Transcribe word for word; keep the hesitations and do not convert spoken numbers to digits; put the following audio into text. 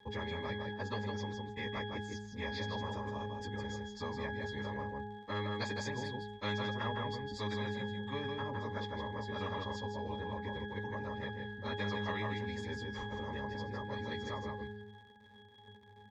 Jackie like has nothing on songs. It, like it's, it's yeah, she's not my type of vibe, to be honest. So yeah, yeah, so we do that one. Um, that's it. That's singles. Uh, in terms of albums, so there's been a few good albums I've actually got. I don't have a chance to talk about all of them. I'll give them a quick rundown here. Uh, Denzel Curry releases, I don't know how many albums now, but his latest album.